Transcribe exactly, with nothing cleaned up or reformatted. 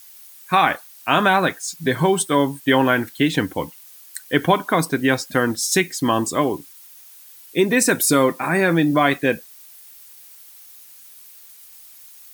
Hi, I'm Alex, the host of the Onlineification Pod, a podcast that just turned six months old. In this episode, I have invited